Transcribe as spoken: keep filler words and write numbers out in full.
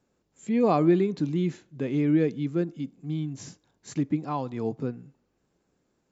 few are willing to leave the area even it means sleeping out in the open